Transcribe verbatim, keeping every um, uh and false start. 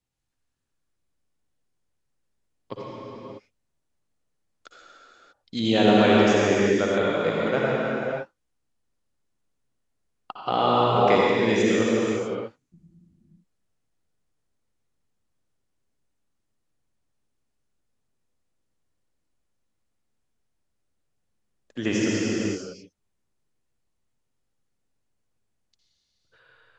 Y al amarillo es la pregunta incorrecta. Ah, ok, listo. Listo.